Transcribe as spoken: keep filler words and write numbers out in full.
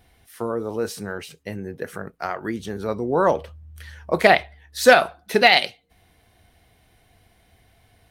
for the listeners in the different uh, regions of the world. Okay, so today,